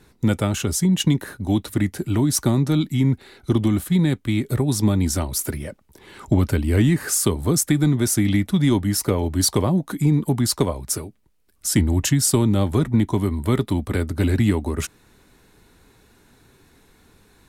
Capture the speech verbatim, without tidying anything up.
Nataša Sinčnik, Gottfried Lojskandl in Rudolfine P. Rozman iz Avstrije. V ateljejih so ves teden veseli tudi obiska obiskovalk in obiskovalcev. Sinoči so na Vrbnikovem vrtu pred galerijo Gorš